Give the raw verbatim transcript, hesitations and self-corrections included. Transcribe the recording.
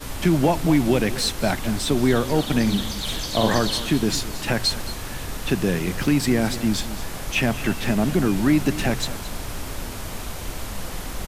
to what we would expect. And so we are opening our hearts to this text today, Ecclesiastes chapter ten. I'm going to read the text